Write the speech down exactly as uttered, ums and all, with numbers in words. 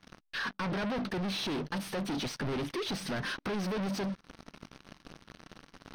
Обработка вещей от статического электричества производится